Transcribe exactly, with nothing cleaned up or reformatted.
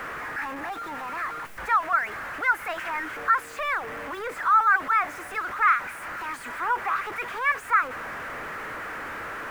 I'm making it up. Don't worry, we'll save him. Us too. We used all our webs to seal the cracks. There's room back at the campsite.